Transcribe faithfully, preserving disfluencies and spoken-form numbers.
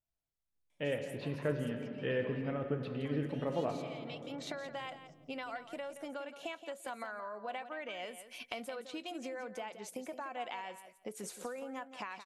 É, tinha escadinha. É, quando era na Planet Games, ele comprava lá. Making sure that, you know, our kiddos can go to camp this summer or whatever it is. And so achieving zero debt, just think about it as this is freeing up cash